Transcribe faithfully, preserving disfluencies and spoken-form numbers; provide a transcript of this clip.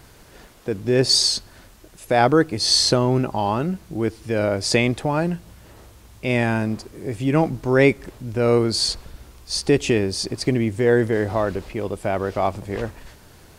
that this fabric is sewn on with the seine twine, and if you don't break those stitches, it's going to be very, very hard to peel the fabric off of here.